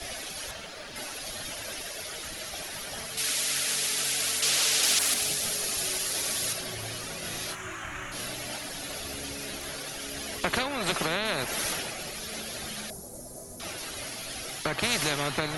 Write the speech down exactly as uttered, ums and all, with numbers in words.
Acabamos ذكريات اكيد لما